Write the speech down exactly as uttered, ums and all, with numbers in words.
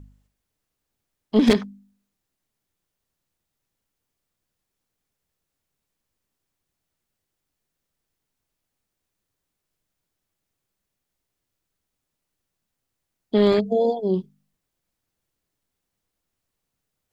อือฮึอืม